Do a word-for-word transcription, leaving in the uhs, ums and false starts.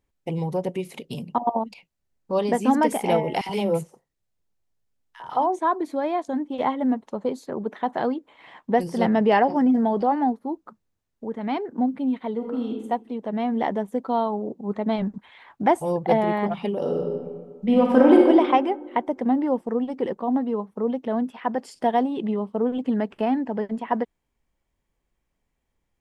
الموضوع ده بيفرق يعني. اه هو بس لذيذ هما ك... بس لو آه، الاهل هيوافقوا. اه صعب شوية عشان في اهل ما بتوافقش وبتخاف قوي. بس بالظبط. لما بيعرفوا ان الموضوع موثوق وتمام ممكن يخلوكي تسافري وتمام، لا ده ثقة و... وتمام. بس هو بجد بيكون آه حلو قوي. بيوفروا لك كل حاجة، حتى كمان بيوفروا لك الإقامة، بيوفروا لك لو انت حابة تشتغلي، بيوفروا لك المكان. طب انت حابة